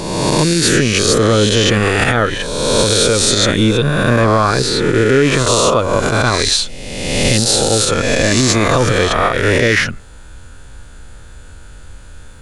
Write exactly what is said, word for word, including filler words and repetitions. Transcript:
On these streams, the roads are generally arid, while the surfaces are even, and they rise with a very gentle slope up the valleys. Hence, also, they're easily cultivated by irrigation.